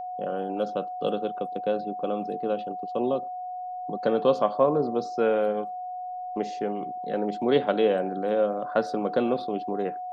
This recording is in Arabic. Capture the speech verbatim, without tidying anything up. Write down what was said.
يعني الناس هتضطر تركب تكاسي وكلام زي كده عشان توصل لك. كانت واسعة خالص، بس آه، مش يعني مش مريحة ليا، يعني اللي هي حاسس المكان نفسه مش مريح.